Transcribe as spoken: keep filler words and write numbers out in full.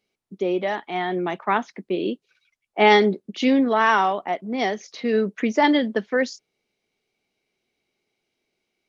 data and microscopy. And June Lau at NIST, who presented the first